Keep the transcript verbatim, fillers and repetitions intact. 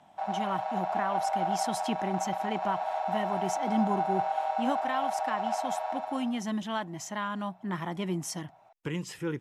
Manžela jeho královské výsosti prince Filipa, vévody z Edinburghu. Jeho královská výsost pokojně zemřela dnes ráno na hradě Windsor. Princ Filip